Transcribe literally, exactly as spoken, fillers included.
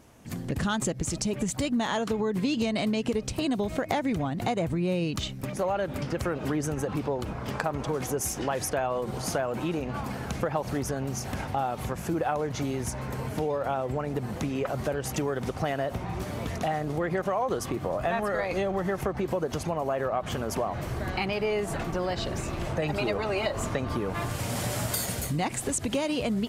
The concept is to take the stigma out of the word vegan and make it attainable for everyone at every age. There's a lot of different reasons that people come towards this lifestyle style of eating, for health reasons, uh, for food allergies, for uh, wanting to be a better steward of the planet. And we're here for all those people. And That's we're, great. You know, we're here for people that just want a lighter option as well. And it is delicious. Thank you. I mean, you. It really is. Thank you. Next, the spaghetti and